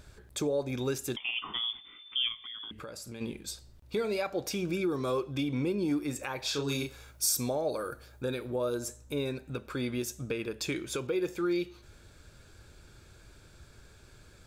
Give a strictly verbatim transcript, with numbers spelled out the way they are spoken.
to all the listed press menus. Here on the Apple T V remote, the menu is actually smaller than it was in the previous Beta two. So Beta three,